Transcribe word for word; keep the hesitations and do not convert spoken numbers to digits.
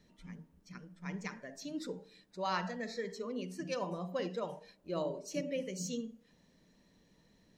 传讲传讲的清楚。主啊，真的是求你赐给我们会众有谦卑的心，